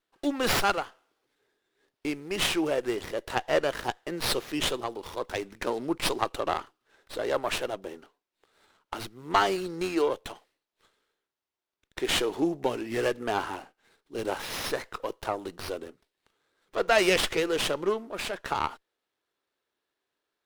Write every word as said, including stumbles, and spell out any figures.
ומסרה. אם מישהו העריך את הערך האינסופי של הלוחות, ההתגלמות של התורה, זה היה משה רבנו. אז מה הניע אותו? כשהוא ירד מההר, לרסק אותה לגזרים. ודאי יש כאלה שאמרו, משה כעס.